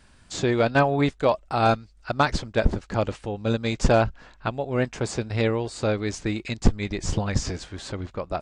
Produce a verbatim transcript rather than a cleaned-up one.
two, and now we've got um, a maximum depth of cut of four millimeter, and what we're interested in here also is the intermediate slices. So we've got that